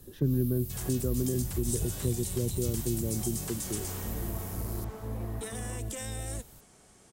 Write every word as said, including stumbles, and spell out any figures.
Action remains predominant in the Czechoslovakia until nineteen seventy-eight.